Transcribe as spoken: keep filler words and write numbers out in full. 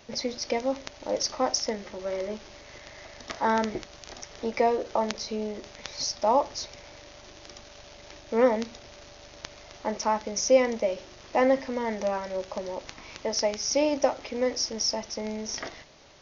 the two together. Well, it's quite simple really. Um, you go onto Start, Run, and type in C M D. Then a command line will come up. It'll say see Documents and Settings.